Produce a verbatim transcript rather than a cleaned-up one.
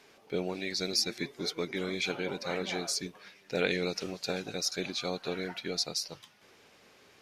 به عنوان یک زن سفیدپوست با گرایش غیر تراجنسی در ایالات متحده از خیلی جهات دارای امتیاز هستم